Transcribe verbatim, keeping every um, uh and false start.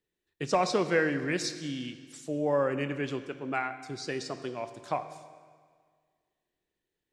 It's also very risky for an individual diplomat to say something off the cuff.